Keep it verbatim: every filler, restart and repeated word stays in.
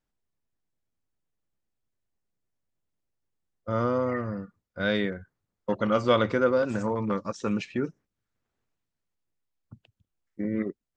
اه، ايوه. هو كان قصده على كده بقى ان هو م- اصلا مش بيور.